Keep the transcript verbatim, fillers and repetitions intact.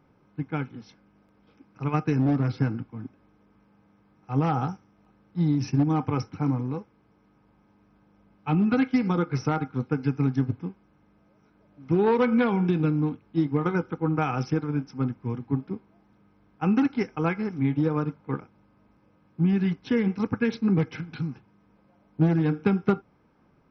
Record చేశాడు. తర్వాత ఎన్నో రాశారు అనుకోండి. అలా ఈ సినిమా ప్రస్థానంలో అందరికీ మరొకసారి కృతజ్ఞతలు చెబుతూ దూరంగా ఉండి నన్ను ఈ గొడవ ఎత్తకుండా ఆశీర్వదించమని కోరుకుంటూ, అందరికీ అలాగే మీడియా వారికి కూడా మీరు ఇచ్చే ఇంటర్ప్రిటేషన్ బట్టి ఉంటుంది. మీరు ఎంతెంత